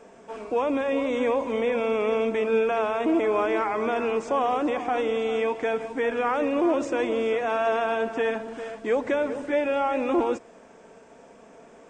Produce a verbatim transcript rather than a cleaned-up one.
ومن يؤمن بالله ويعمل صالحا يكفر عنه سيئاته يكفر عنه